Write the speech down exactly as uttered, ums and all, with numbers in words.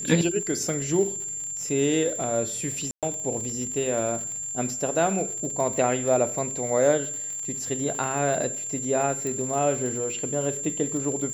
Je dirais que cinq jours, c'est euh, suffisant pour visiter euh, Amsterdam ou, ou quand tu es arrivé à la fin de ton voyage, tu te serais dit, ah, tu t'es dit, ah, c'est dommage, je, je serais bien resté quelques jours de